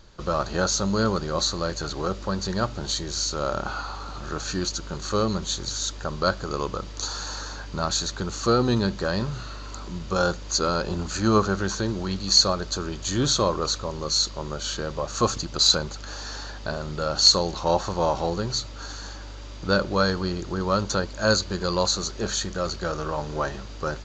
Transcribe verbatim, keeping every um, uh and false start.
about here somewhere where the oscillators were pointing up, and she's uh, refused to confirm, and she's come back a little bit. Now she's confirming again, but uh, in view of everything, we decided to reduce our risk on this on this share by fifty percent, and uh, sold half of our holdings. That way we, we won't take as big a losses if she does go the wrong way. But